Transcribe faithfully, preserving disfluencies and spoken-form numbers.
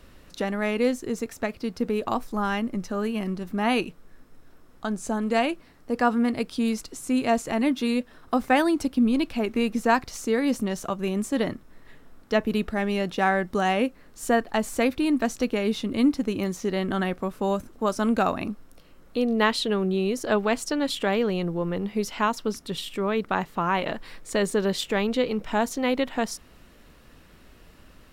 Generators is expected to be offline until the end of May. On Sunday, the government accused C S Energy of failing to communicate the exact seriousness of the incident. Deputy Premier Jared Blay said a safety investigation into the incident on April fourth was ongoing. In national news, a Western Australian woman whose house was destroyed by fire says that a stranger impersonated her